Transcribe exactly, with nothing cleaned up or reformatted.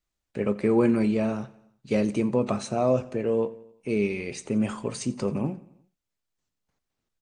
Pero qué bueno, ya, ya el tiempo ha pasado, espero eh, esté mejorcito, ¿no?